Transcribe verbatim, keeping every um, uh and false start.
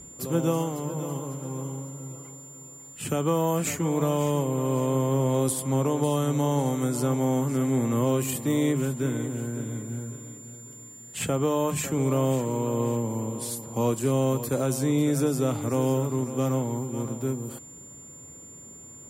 بدار شب عاشوراست، ما رو با امام زمانمون آشتی بده. شب عاشوراست، حاجات عزیز زهرا رو برآورده بخیر.